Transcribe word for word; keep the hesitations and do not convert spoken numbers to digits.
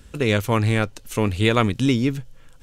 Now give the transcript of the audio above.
Det är erfarenhet från hela mitt liv